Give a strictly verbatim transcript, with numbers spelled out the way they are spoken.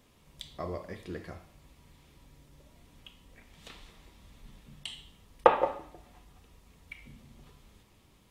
Aber echt lecker.